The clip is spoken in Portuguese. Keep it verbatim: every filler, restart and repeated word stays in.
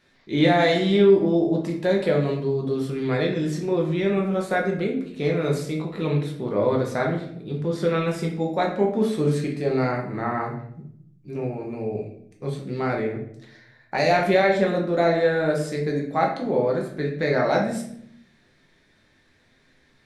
E aí o, o, o Titã, que é o nome do, do submarino, ele se movia numa velocidade bem pequena, cinco quilômetros por hora, sabe? Impulsionando assim por quatro propulsores que tinha na, na, no, no, no submarino. Aí a viagem ela duraria cerca de quatro horas para ele pegar lá de